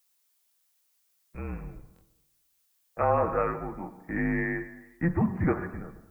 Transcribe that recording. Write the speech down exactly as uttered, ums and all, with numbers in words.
うん。ああ、なるほど。へえ。え、どっちが好きなの？